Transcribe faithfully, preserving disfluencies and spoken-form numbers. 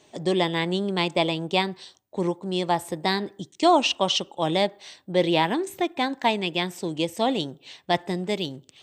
Do'lananing maydalangan quruq mevasidan ikki osh qoshiq olib, bir yarim stakan qaynagan suvga soling va tindiring.